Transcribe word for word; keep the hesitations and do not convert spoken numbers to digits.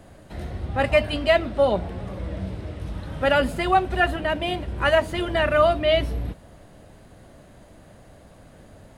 perquè tinguem por. Però el seu empresonament ha de ser una raó més